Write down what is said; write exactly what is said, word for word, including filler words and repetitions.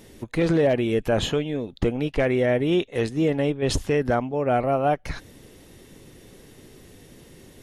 aurkezleari eta soinu teknikariari ez die nahi beste danbor arradak